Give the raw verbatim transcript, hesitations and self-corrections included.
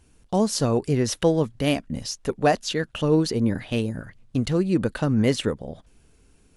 Also, it is full of dampness that wets your clothes and your hair until you become miserable.